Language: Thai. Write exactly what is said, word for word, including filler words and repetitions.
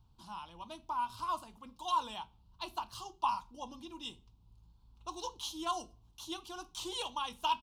หาอะไรวะแม่งปลาข้าวใส่กูเป็นก้อนเลยอะไอสัตว์เข้าปากกูมึงคิดดูดิแล้วกูต้องเคี้ยวเคี้ยวเคี้ยวแล้วขี้ออกมาไอสัตว์